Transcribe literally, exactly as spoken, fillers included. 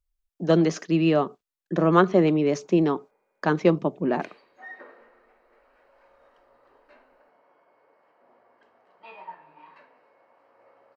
donde escribió Romance de mi destino, canción popular.